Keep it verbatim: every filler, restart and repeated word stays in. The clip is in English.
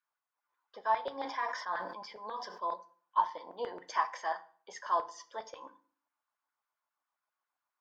Dividing a taxon into multiple, often new taxa is called splitting.